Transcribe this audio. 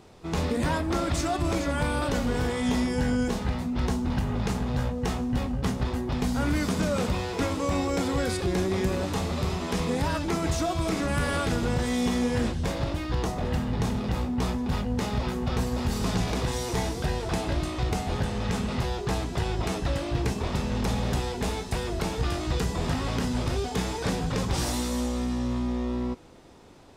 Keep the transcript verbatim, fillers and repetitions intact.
You have no troubles around me. And if the river was whiskey, you have no troubles around me.